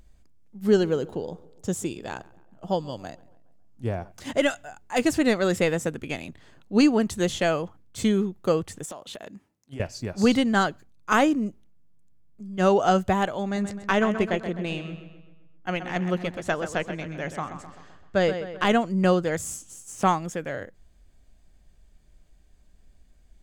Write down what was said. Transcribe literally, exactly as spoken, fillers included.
really, really cool to see that whole moment. Yeah. I know. I guess we didn't really say this at the beginning. We went to the show to go to the Salt Shed. Yes, yes. We did not. I know of Bad Omens. I don't think I could name. I mean, I'm looking at the set list so I can name their songs. But I don't know their songs or their